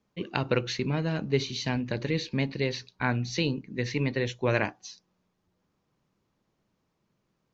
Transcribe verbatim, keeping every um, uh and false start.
Aproximada de seixanta-tres metres amb cinc decímetres quadrats.